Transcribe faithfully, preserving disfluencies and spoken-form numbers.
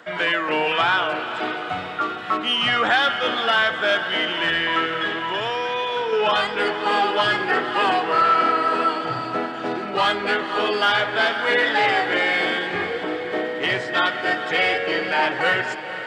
They roll out. You have the life that we live. Oh, wonderful, wonderful world. Wonderful life that we live in. It's not the taking that hurts.